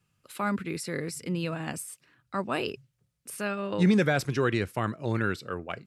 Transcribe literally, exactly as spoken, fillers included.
farm producers in the U S are white. So you mean the vast majority of farm owners are white?